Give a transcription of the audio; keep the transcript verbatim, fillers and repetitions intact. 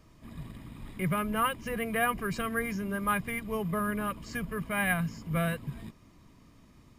If I'm not sitting down for some reason, then my feet will burn up super fast, but